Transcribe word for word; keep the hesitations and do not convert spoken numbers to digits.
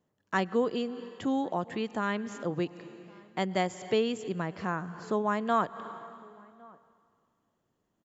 I go in two or three times a week, and there's space in my car, so why not?